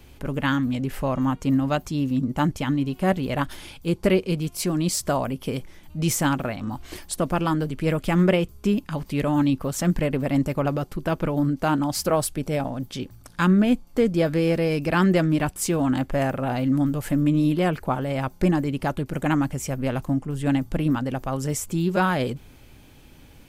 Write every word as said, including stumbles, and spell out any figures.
programmi e di format innovativi in tanti anni di carriera e tre edizioni storiche di Sanremo. Sto parlando di Piero Chiambretti, autironico, sempre irriverente con la battuta pronta, nostro ospite oggi. Ammette di avere grande ammirazione per il mondo femminile, al quale ha appena dedicato il programma che si avvia alla conclusione prima della pausa estiva, e